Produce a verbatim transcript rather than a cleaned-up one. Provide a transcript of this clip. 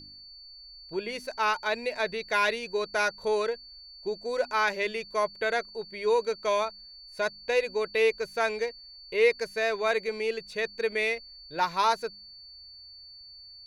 police आ अन्य अधिकारी गोताखोर, कुकुर आ हेलीकॉप्टरक उपयोग कऽ सत्तरि गोटेक सङ्ग एक सय वर्ग मील क्षेत्रमे लहास